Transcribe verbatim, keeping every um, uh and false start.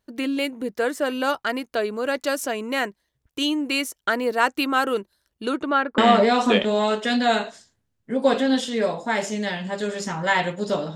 दिल्लींत भितर सरलो आनी तैमुराच्या सैन्यान तीन दीस आनी राती मारून लुटमार 然后 केलो. 有很多真的，如果真的是有坏心的人，他就是想赖着不走的